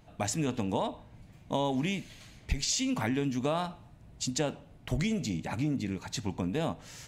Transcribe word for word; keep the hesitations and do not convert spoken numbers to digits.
말씀드렸던 거 어, 우리 백신 관련주가 진짜 독인지 약인지를 같이 볼 건데요.